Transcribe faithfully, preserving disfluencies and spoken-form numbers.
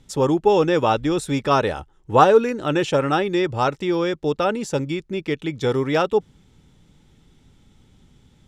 સ્વરૂપો અને વાદ્યો સ્વીકાર્યા, વાયોલિન અને શરણાઈને ભારતીયોએ પોતાની સંગીતની કેટલીક જરૂરિયાતો